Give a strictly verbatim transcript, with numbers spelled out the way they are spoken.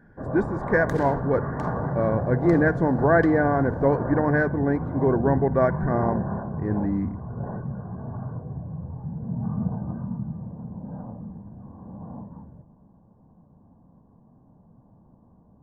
This is capping off what, uh, again, that's on Brighteon. If, if you don't have the link, you can go to rumble dot com in the